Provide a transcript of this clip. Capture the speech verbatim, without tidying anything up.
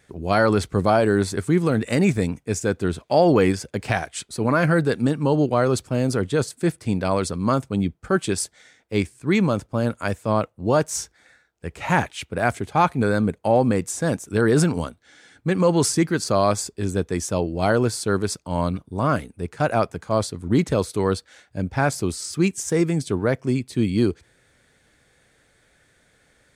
Wireless providers, if we've learned anything, it's that there's always a catch. So when I heard that Mint Mobile wireless plans are just fifteen dollars a month when you purchase a three-month plan, I thought, what's the catch? But after talking to them, it all made sense. There isn't one. Mint Mobile's secret sauce is that they sell wireless service online. They cut out the cost of retail stores and pass those sweet savings directly to you.